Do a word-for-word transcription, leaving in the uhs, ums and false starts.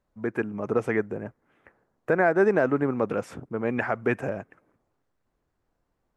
بيت المدرسة جدا يعني. تاني اعدادي نقلوني من المدرسة بما اني حبيتها يعني.